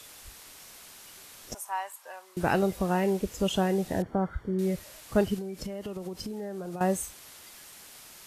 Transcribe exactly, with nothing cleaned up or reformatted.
Das heißt, ähm, bei anderen Vereinen gibt es wahrscheinlich einfach die Kontinuität oder Routine. Man weiß,